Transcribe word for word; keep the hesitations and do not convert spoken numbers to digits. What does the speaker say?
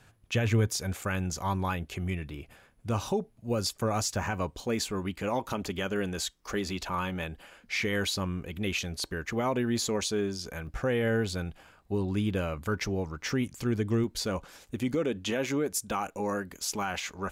Jesuits and Friends online community. The hope was for us to have a place where we could all come together in this crazy time and share some Ignatian spirituality resources and prayers, and we'll lead a virtual retreat through the group. So if you go to jesuits.org slash